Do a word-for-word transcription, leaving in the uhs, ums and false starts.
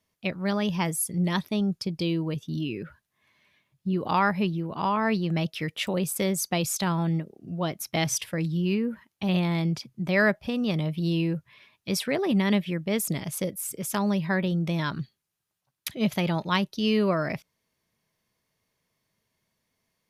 It really has nothing to do with you. You are who you are. You make your choices based on what's best for you, and their opinion of you is really none of your business. It's it's only hurting them if they don't like you or if